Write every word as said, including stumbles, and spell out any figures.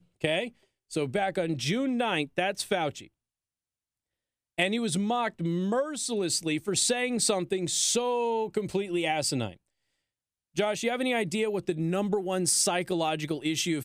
okay? So back on June ninth, that's Fauci. And he was mocked mercilessly for saying something so completely asinine. Josh, you have any idea what the number one psychological issue